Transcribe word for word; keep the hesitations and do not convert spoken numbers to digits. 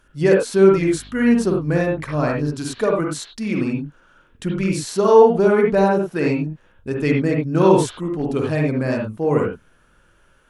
Yet so the experience of mankind has discovered stealing to be so very bad a thing that they make no scruple to hang a man for it.